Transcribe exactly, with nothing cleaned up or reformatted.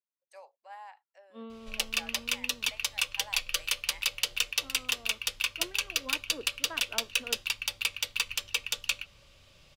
จบว่า เออ อืจบแล้วได้งานได้ม เงินเท่าไร อะไรอย่างเงี้ย เออ ก็ไม่รู้ว่าจุดที่แบบเรา เธอ